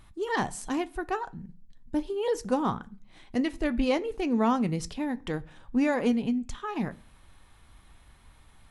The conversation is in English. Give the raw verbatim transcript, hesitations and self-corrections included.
Yes, I had forgotten. But he is gone, and if there be anything wrong in his character, we are in entire